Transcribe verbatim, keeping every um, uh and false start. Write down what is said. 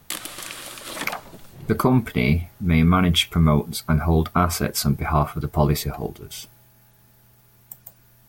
The company may manage, promote, and hold assets on behalf of the policyholders.